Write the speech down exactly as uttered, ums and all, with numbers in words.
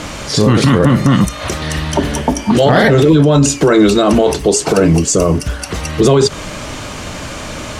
Silver Spring. Multiple, right. There's only one spring. There's not multiple springs, so there's always